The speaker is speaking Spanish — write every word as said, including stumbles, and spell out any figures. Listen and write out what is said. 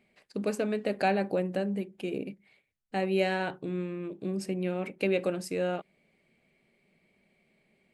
Supuestamente acá la cuentan de que había un, un señor que había conocido